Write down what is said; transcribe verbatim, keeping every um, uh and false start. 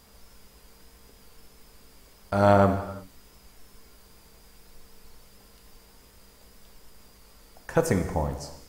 Um, cutting points.